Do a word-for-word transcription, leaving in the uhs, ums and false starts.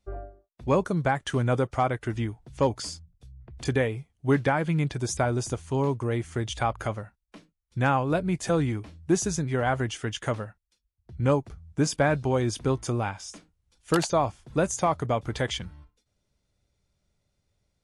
Welcome back to another product review, folks. Today, we're diving into the Stylista Floral Grey Fridge Top Cover. Now, let me tell you, this isn't your average fridge cover. Nope, this bad boy is built to last. First off, let's talk about protection.